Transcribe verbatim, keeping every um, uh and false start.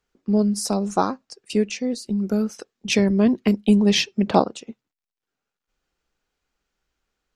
Monsalvat features in both German and English mythology.